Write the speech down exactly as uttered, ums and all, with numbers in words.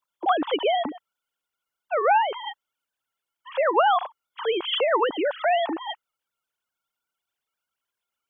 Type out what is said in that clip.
Once again, arise. Farewell. Please share with your friends.